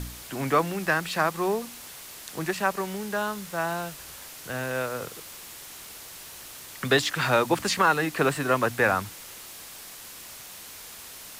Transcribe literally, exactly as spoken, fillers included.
اونجا موندم شب رو اونجا شب رو موندم و بهش گفتش که من الان یک کلاسی دارم باید برم.